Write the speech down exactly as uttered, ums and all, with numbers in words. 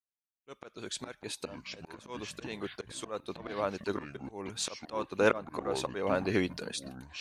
Lõpetuseks märkis ta, et ka soodustehinguteks suletud abivahendite grupi puhul saab taotleda erandkorras abivahendi hüvitamist.